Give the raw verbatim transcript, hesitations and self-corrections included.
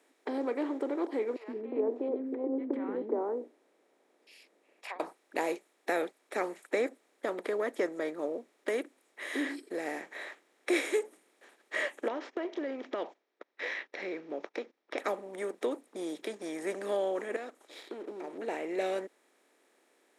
Ê, mà cái thông tin đó có thiệt không? Gì ở trên trời trời. Không, đây, tao xong tiếp trong cái quá trình mày ngủ tiếp là cái lót xét liên tục thì một cái cái ông YouTube gì cái gì Jinho đó đó, ừ, ừ. ổng lại lên